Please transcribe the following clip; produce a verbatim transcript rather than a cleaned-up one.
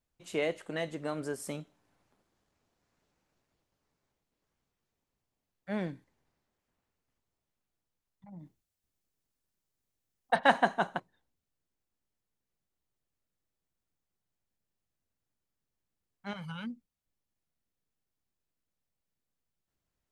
Ético, né? Digamos assim. Hum. Uhum.